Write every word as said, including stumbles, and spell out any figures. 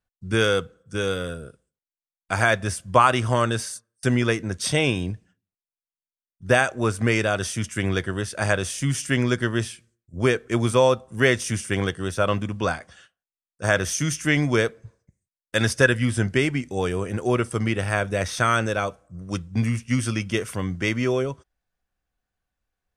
the the I had this body harness simulating the chain that was made out of shoestring licorice. I had a shoestring licorice whip. It was all red shoestring licorice. I don't do the black. I had a shoestring whip, and instead of using baby oil, in order for me to have that shine that I would usually get from baby oil,